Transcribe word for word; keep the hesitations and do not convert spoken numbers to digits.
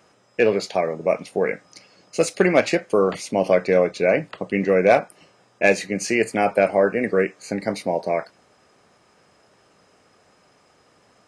it'll just toggle the buttons for you. So that's pretty much it for Smalltalk Daily today. Hope you enjoyed that. As you can see, it's not that hard to integrate CinCom Smalltalk.